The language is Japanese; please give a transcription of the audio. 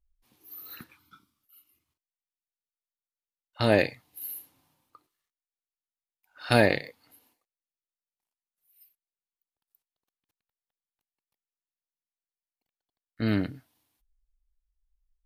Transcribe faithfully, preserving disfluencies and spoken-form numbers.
はい。はい。うん。